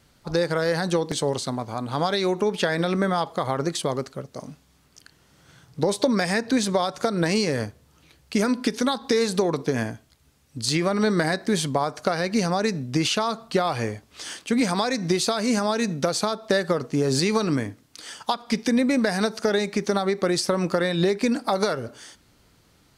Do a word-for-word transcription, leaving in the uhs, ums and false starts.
देख रहे हैं ज्योतिष और समाधान। हमारे यूट्यूब चैनल में मैं आपका हार्दिक स्वागत करता हूं। दोस्तों, महत्व इस बात का नहीं है कि हम कितना तेज़ दौड़ते हैं। जीवन में महत्व इस बात का है कि हमारी दिशा क्या है, क्योंकि हमारी दिशा ही हमारी दशा तय करती है। जीवन में आप कितनी भी मेहनत करें, कितना भी परिश्रम करें, लेकिन अगर